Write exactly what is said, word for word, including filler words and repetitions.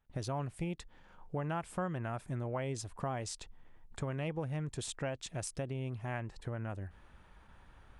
His own feet were not firm enough in the ways of Christ to enable him to stretch a steadying hand to another.